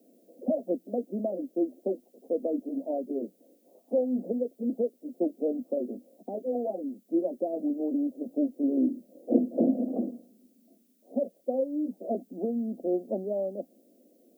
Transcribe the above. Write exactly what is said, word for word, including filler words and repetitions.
Perfect. Making money through thought-provoking ideas. Strong conviction tips and short-term trading. As always, do not gamble more than you can afford to lose. Tesco's, I read on the iron